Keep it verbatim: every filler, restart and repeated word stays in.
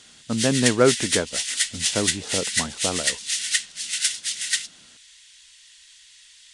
and then they rode together, and so he hurt my fellow.